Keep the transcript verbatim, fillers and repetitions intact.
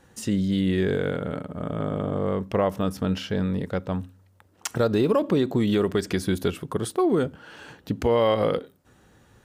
цієї е, прав нацменшин, яка там Рада Європи, яку Європейський Союз теж використовує. Типа,